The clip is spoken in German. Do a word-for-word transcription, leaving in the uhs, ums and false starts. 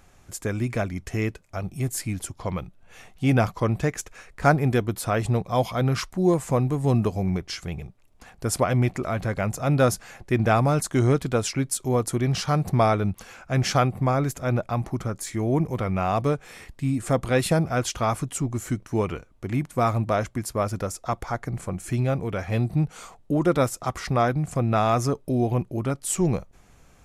als der Legalität an ihr Ziel zu kommen. Je nach Kontext kann in der Bezeichnung auch eine Spur von Bewunderung mitschwingen. Das war im Mittelalter ganz anders, denn damals gehörte das Schlitzohr zu den Schandmalen. Ein Schandmal ist eine Amputation oder Narbe, die Verbrechern als Strafe zugefügt wurde. Beliebt waren beispielsweise das Abhacken von Fingern oder Händen oder das Abschneiden von Nase, Ohren oder Zunge.